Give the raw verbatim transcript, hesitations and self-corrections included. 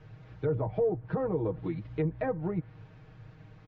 There's a whole kernel of wheat in every